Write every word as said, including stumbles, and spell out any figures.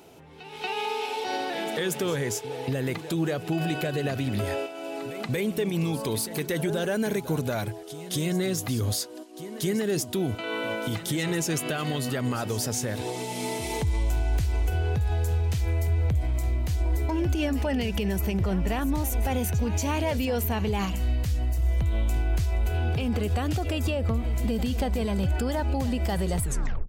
Esto es la lectura pública de la Biblia. veinte minutos que te ayudarán a recordar quién es Dios, quién eres tú y quiénes estamos llamados a ser. Un tiempo en el que nos encontramos para escuchar a Dios hablar. Entre tanto que llego, dedícate a la lectura pública de las Escrituras.